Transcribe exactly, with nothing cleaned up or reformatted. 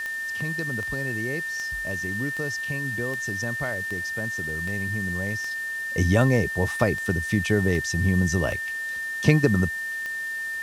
Kingdom of the Planet of the Apes. As a ruthless king builds his empire at the expense of the remaining human race, a young ape will fight for the future of apes and humans alike. Kingdom of the